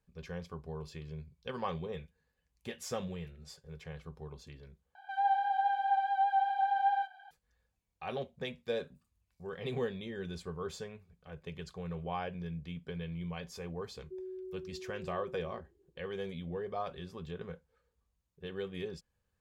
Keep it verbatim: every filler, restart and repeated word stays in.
the transfer portal season. Never mind win. Get some wins in the transfer portal season. I don't think that we're anywhere near this reversing. I think it's going to widen and deepen, and you might say worsen. Look, these trends are what they are. Everything that you worry about is legitimate. It really is.